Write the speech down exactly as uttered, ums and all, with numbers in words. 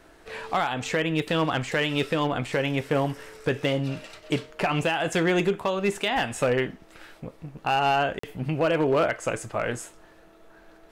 all right, I'm shredding your film, I'm shredding your film, I'm shredding your film, but then it comes out it's a really good quality scan. So uh, whatever works, I suppose.